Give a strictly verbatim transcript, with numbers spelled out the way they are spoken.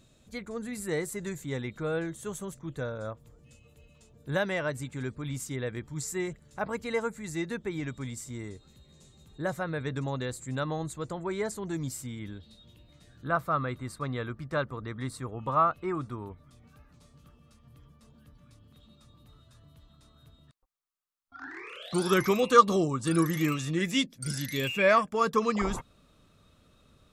qu'il conduisait ses deux filles à l'école sur son scooter. La mère a dit que le policier l'avait poussée après qu'elle ait refusé de payer le policier. La femme avait demandé à ce qu'une amende soit envoyée à son domicile. La femme a été soignée à l'hôpital pour des blessures au bras et au dos. Pour des commentaires drôles et nos vidéos inédites, visitez F R point tomonews.